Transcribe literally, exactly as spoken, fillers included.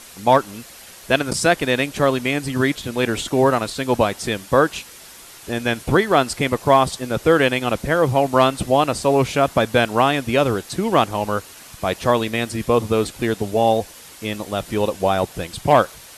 Martin. Then in the second inning, Charlie Manzi reached and later scored on a single by Tim Birch. And then three runs came across in the third inning on a pair of home runs. One, a solo shot by Ben Ryan. The other, a two-run homer by Charlie Manzi. Both of those cleared the wall in left field at Wild Things Park.